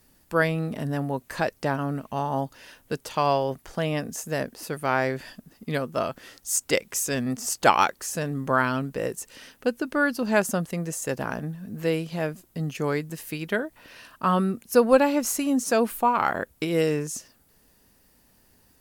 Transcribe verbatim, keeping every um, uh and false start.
spring, and then we'll cut down all the tall plants that survive, you know, the sticks and stalks and brown bits. But the birds will have something to sit on. They have enjoyed the feeder. Um, so what I have seen so far is